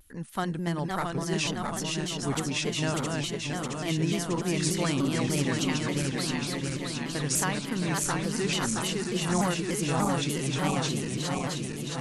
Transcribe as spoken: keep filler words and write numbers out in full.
fundamental propositions which we should know, and these will be explained in later chapters. But aside from these propositions, ignore physiology and hygiene.